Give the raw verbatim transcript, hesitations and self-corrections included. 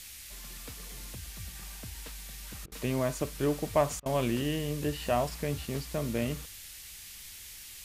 Tenho essa preocupação ali em deixar os cantinhos também